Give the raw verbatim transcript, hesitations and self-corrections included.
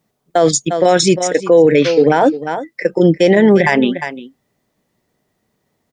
dels dipòsits de coure i cobalt que contenen urani.